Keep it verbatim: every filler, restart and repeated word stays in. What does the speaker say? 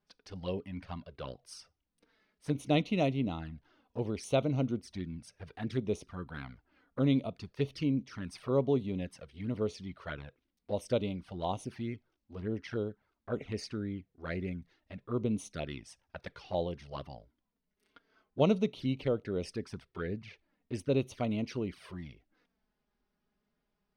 to low-income adults. Since nineteen ninety-nine, over seven hundred students have entered this program, earning up to fifteen transferable units of university credit while studying philosophy, literature, art history, writing, and urban studies at the college level. One of the key characteristics of Bridge is that it's financially free.